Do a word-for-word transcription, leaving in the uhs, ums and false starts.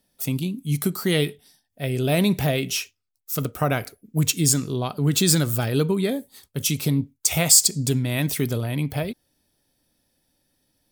thinking, you could create a landing page for the product which isn't li- which isn't available yet, but you can test demand through the landing page.